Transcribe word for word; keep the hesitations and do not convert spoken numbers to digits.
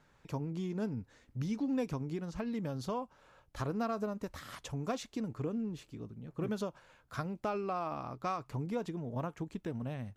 경기는 미국 내 경기는 살리면서 다른 나라들한테 다 전가시키는 그런 식이거든요. 그러면서 강달러가 경기가 지금 워낙 좋기 때문에